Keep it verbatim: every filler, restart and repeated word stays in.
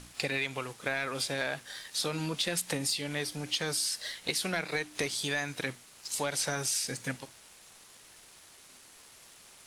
querer involucrar, o sea, son muchas tensiones, muchas, es una red tejida entre fuerzas, entre